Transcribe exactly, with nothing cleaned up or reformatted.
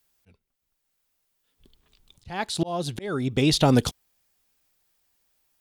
Tax laws vary based on the